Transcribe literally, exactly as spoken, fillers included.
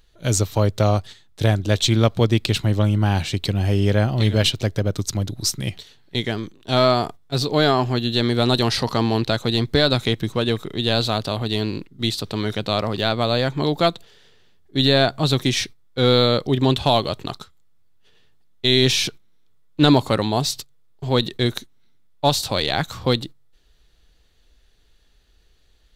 ez a fajta trend lecsillapodik, és majd valami másik jön a helyére, amiben Igen. esetleg te be tudsz majd úszni. Igen. Ez olyan, hogy ugye mivel nagyon sokan mondták, hogy én példaképük vagyok, ugye ezáltal, hogy én bíztatom őket arra, hogy elvállalják magukat, ugye azok is ö, úgymond hallgatnak. És nem akarom azt, hogy ők azt hallják, hogy